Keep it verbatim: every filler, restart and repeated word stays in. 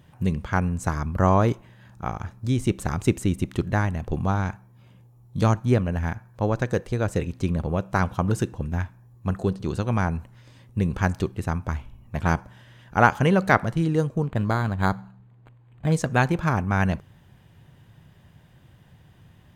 หนึ่งพันสามร้อยยี่สิบ สามสิบ สี่สิบจุดได้เนี่ยผมว่ายอดเยี่ยมแล้วนะฮะเพราะว่าถ้าเกิดเทียบกับเศรษฐกิจจริงเนี่ยผมว่าตามความรู้สึกผมนะมันควรจะอยู่สักประมาณ หนึ่งพัน จุดด้วยซ้ำไปนะครับเอาละคราวนี้เรากลับมาที่เรื่องหุ้นกันบ้างนะครับในสัปดาห์ที่ผ่านมาเนี่ย